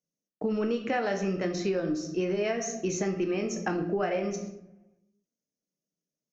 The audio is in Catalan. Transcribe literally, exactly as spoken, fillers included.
Comunica les intencions, idees i sentiments amb coherència